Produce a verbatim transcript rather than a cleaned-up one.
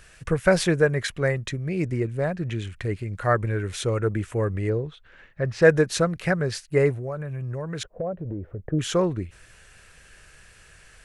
The professor then explained to me the advantages of taking carbonate of soda before meals, and said that some chemists gave one an enormous quantity for two soldi.